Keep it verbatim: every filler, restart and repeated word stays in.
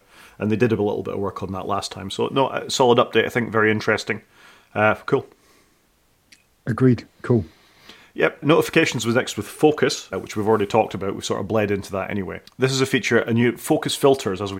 And they did a little bit of work on that last time. So, no, solid update, I think, very interesting. Uh, cool. Agreed. Cool. Yep, notifications was next with Focus, uh, which we've already talked about. We've sort of bled into that anyway. This is a feature, a new focus filters, as we